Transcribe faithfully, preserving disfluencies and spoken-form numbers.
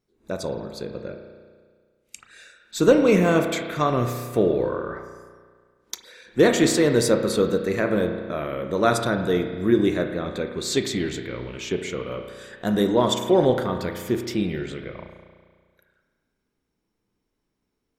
That's all I want to say about that. So then we have Turkana four. They actually say in this episode that they haven't, uh, the last time they really had contact was six years ago when a ship showed up, and they lost formal contact fifteen years ago.